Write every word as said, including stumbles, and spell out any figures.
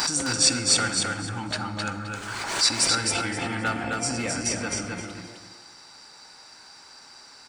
This is the city started, started the hometown, whatever. City started here, here, and up, and up. This is, yeah, this is definitely.